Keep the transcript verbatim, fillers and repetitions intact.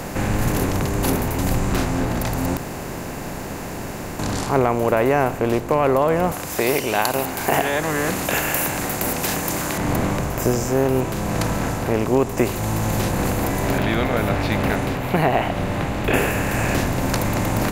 A la muralla Felipe Baloy, ¿no? Sí, claro. Bien, muy bien. Este es el, el Guti. El ídolo de la chica.